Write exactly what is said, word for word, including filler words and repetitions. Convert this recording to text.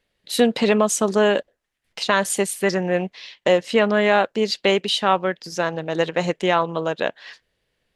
Bütün peri masalı prenseslerinin e, Fiona'ya bir baby shower düzenlemeleri ve hediye almaları.